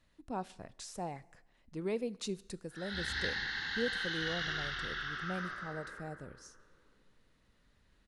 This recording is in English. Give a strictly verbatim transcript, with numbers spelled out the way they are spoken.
Perfect, sack. The Raven Chief took a slender stick, beautifully ornamented with many colored feathers.